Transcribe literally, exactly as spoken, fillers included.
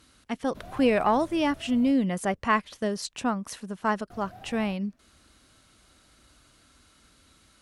I felt queer all the afternoon as I packed those trunks for the five o'clock train.